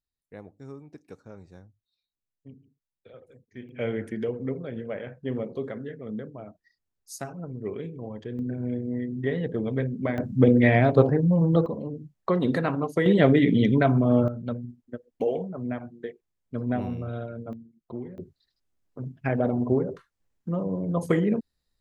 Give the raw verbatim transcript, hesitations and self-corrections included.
ra một cái hướng tích cực hơn thì sao? Ờ, thì, ừ, thì đúng đúng là như vậy á, nhưng mà tôi cảm giác là nếu mà sáu năm rưỡi ngồi trên ờ, ghế nhà trường ở bên bên, bên Nga á, tôi thấy nó, nó có, có những cái năm nó phí nha, ví dụ những năm ờ, năm năm bốn năm năm đi, năm năm Ừ. ờ, năm cuối á, hai ba năm cuối á, nó nó phí lắm.